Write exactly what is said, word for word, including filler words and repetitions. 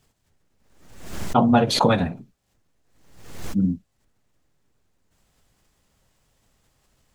あんまり聞こえない。うん。